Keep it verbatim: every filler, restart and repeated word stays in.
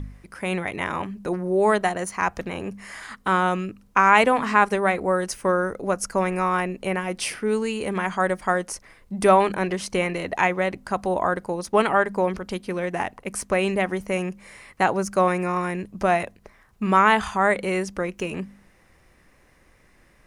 Ukraine right now, the war that is happening. Um, I don't have the right words for what's going on, and I truly, in my heart of hearts, don't understand it. I read a couple articles, one article in particular that explained everything that was going on, but my heart is breaking.